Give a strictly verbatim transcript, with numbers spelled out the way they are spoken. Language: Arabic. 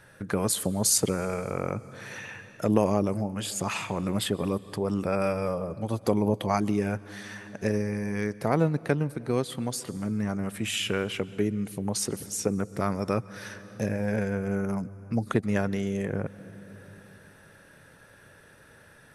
الجواز في مصر آه، الله أعلم هو ماشي صح ولا ماشي غلط ولا متطلباته عالية. آه، تعال نتكلم في الجواز في مصر، بما إن يعني مفيش شابين في مصر في السن بتاعنا ده. آه، ممكن يعني